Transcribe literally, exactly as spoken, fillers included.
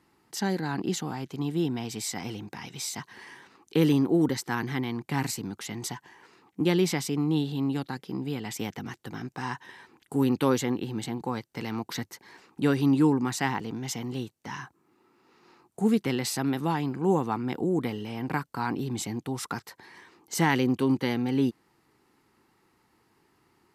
Sairaan isoäitini viimeisissä elinpäivissä elin uudestaan hänen kärsimyksensä ja lisäsin niihin jotakin vielä sietämättömämpää kuin toisen ihmisen koettelemukset, joihin julma säälimme sen liittää. Kuvitellessamme vain luovamme uudelleen rakkaan ihmisen tuskat, säälin tunteemme liittää.